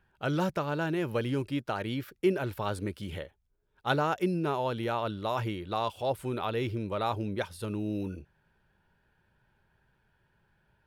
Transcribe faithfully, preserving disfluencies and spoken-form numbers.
اللہ تعالیٰ نے ولیوں کی تعریف ان الفاظ میں کی ہے، الا ان اولیاء اللہ لا خوف علیہم ولا ھم یحزنون۔